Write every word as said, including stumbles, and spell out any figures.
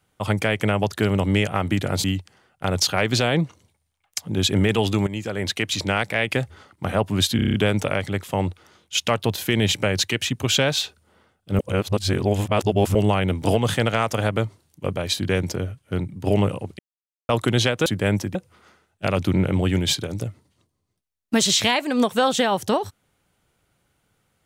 dan gaan kijken naar wat kunnen we nog meer aanbieden aan die aan het schrijven zijn. Dus inmiddels doen we niet alleen scripties nakijken, maar helpen we studenten eigenlijk van start tot finish bij het scriptieproces. En dat is heel onverbaasd dat we online een bronnengenerator hebben, waarbij studenten hun bronnen op kunnen zetten. Studenten, ja, dat doen een miljoenen studenten. Maar ze schrijven hem nog wel zelf, toch?